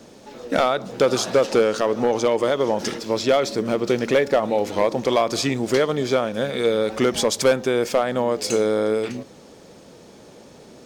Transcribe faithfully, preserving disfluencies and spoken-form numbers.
Ja, dat, is, dat uh, gaan we het morgen zo over hebben, want het was juist, we hebben het er in de kleedkamer over gehad, om te laten zien hoe ver we nu zijn. Hè. Uh, clubs als Twente, Feyenoord, uh,